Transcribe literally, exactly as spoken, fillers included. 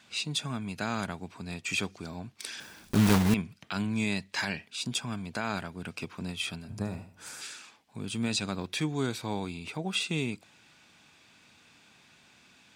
신청합니다 라고 보내주셨고요. 은경님 악뮤의 달 신청합니다 라고 이렇게 보내주셨는데 네. 어, 요즘에 제가 너튜브에서 이 혁오씨